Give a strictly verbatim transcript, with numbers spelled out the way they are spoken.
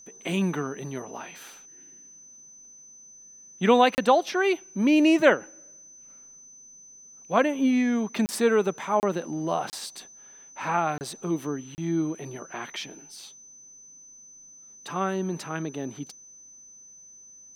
the anger in your life. You don't like adultery? Me neither. Why don't you consider the power that lust has over you and your actions? Time and time again, he